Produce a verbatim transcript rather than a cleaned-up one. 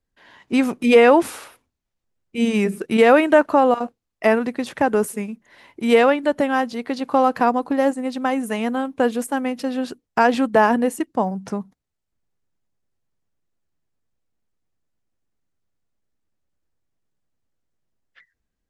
E, e eu, isso, e eu ainda coloco, é no liquidificador, sim. E eu ainda tenho a dica de colocar uma colherzinha de maisena para justamente aju- ajudar nesse ponto.